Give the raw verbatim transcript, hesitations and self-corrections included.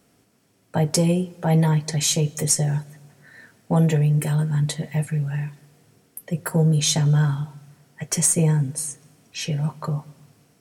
By day, by night I shape this earth, wandering gallivanter everywhere. They call me Shamal, Atessians, Scirocco.